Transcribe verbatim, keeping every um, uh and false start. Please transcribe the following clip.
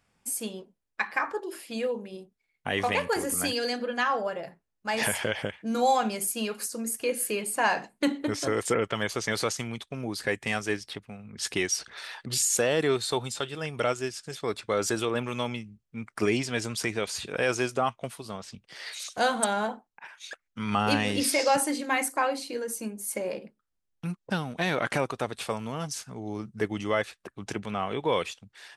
Assim, a capa do filme, Aí qualquer vem coisa tudo, né? assim, eu lembro na hora. Mas nome, assim, eu costumo esquecer, sabe? Eu, sou, eu sou- eu também sou assim, eu sou assim muito com música, aí tem às vezes, tipo, um, esqueço. De série, eu sou ruim só de lembrar, às vezes, que você falou, tipo, às vezes eu lembro o nome em inglês, mas eu não sei, se eu assisti- aí, às vezes dá uma confusão, assim. Aham. E, e você Mas, gosta de mais qual estilo, assim, de série? então, é, aquela que eu tava te falando antes, o The Good Wife, o Tribunal, eu gosto.